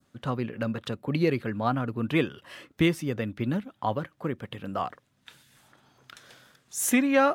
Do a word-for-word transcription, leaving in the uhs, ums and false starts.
மால்டாவில் இடம்பெற்ற குடியேறிகள் மாநாடு ஒன்றில் பேசியதன் பின்னர் அவர் குறிப்பிட்டிருந்தார். சிரியா